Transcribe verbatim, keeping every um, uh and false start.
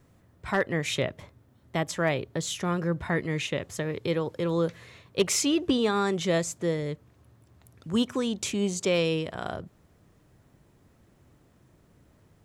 partnership. That's right, a stronger partnership. So it'll it'll exceed beyond just the weekly Tuesday uh,